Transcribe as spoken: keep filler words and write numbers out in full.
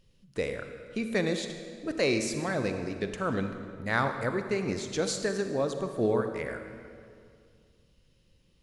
There, he finished, with a smilingly determined, now everything is just as it was before air.